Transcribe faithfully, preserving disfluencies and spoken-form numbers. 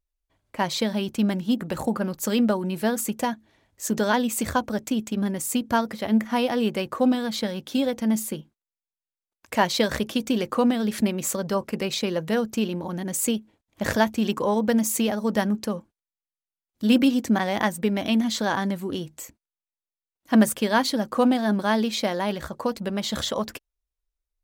כאשר הייתי מנהיג בחוג הנוצרים באוניברסיטה, סודרה לי שיחה פרטית עם הנשיא פארק ג'אנג-היי על ידי כומר אשר הכיר את הנשיא. כאשר חיכיתי לכומר לפני משרדו כדי שילווה אותי למעון הנשיא, החלטתי לגעור בנשיא על רודנותו. ליבי התמלא אז במעין השראה נבואית. המזכירה של הכומר אמרה לי שעליי לחכות במשך שעות